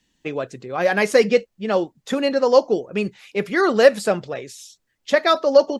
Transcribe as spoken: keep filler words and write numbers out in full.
what to do. I, and I say, get, you know, tune into the local. I mean, if you live someplace, check out the local